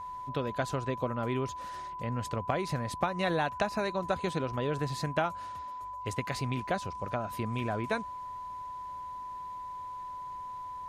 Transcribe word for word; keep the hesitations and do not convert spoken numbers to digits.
de casos de coronavirus en nuestro país, en España. La tasa de contagios en los mayores de sesenta es de casi mil casos por cada cien mil habitantes.